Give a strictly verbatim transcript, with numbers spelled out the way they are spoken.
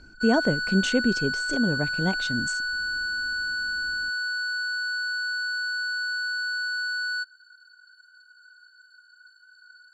The other contributed similar recollections.